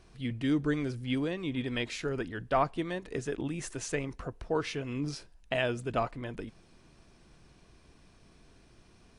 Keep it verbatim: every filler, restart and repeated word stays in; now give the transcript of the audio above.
you do bring this view in, you need to make sure that your document is at least the same proportions as the document that you